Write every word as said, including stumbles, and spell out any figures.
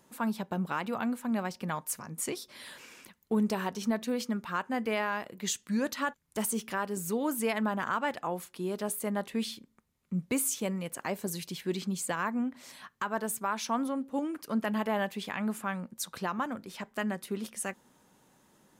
Ich habe beim Radio angefangen, da war ich genau zwanzig. Und da hatte ich natürlich einen Partner, der gespürt hat, dass ich gerade so sehr in meine Arbeit aufgehe, dass der natürlich ein bisschen, jetzt eifersüchtig würde ich nicht sagen, aber das war schon so ein Punkt. Und dann hat er natürlich angefangen zu klammern und ich habe dann natürlich gesagt,